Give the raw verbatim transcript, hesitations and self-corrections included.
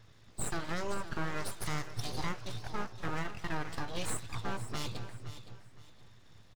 Semana con estratigráfico, lugar característico medio.